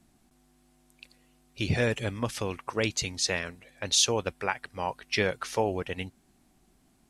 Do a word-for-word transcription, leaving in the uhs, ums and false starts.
He heard a muffled grating sound and saw the black mark jerk forward an inch.